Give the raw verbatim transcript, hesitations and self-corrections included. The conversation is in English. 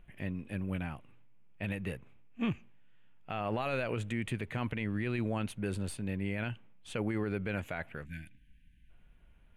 and, and went out. And it did. Hmm. Uh, a lot of that was due to the company really wants business in Indiana. So we were the benefactor of that.